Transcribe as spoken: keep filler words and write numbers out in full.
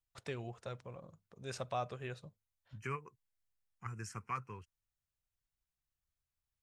¿Te gusta por- de zapatos y eso? Yo, ah, de zapatos.